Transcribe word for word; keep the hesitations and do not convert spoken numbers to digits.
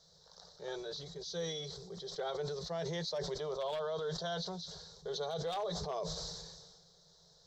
And as you can see, we just drive into the front hitch like we do with all our other attachments. There's a hydraulic pump.